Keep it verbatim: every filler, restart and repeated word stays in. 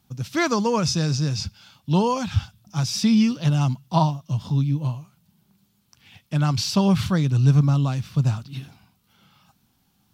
But the fear of the Lord says this, Lord, I see you and I'm awe of who you are. And I'm so afraid of living my life without you.